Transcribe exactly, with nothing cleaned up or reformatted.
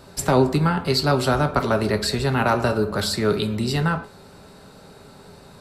Aquesta última és la usada per la Direcció General d'Educació Indígena